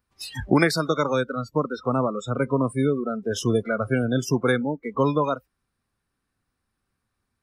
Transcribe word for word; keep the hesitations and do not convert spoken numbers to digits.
Un exalto cargo de Transportes con Ábalos ha reconocido durante su declaración en el Supremo que Koldo García